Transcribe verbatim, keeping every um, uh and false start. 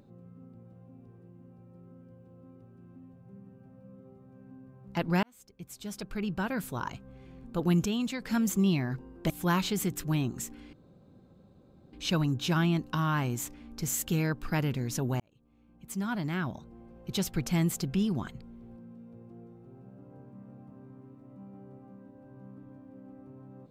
At rest, it's just a pretty butterfly, but when danger comes near, it flashes its wings, showing giant eyes to scare predators away. It's not an owl, it just pretends to be one.